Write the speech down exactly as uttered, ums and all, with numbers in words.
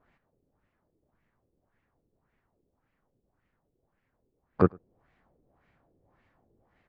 كنت